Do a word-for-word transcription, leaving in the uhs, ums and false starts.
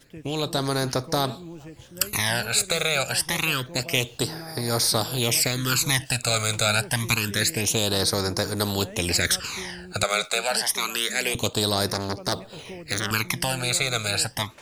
Mulla on tämmönen tota, stereo, stereopaketti, jossa, jossa on myös nettitoimintaa näiden perinteisten C D-soitenten ynnä muiden lisäksi. Ja tämä nyt ei varsinaisesti ole niin älykotilaite, mutta esimerkki toimii siinä mielessä, että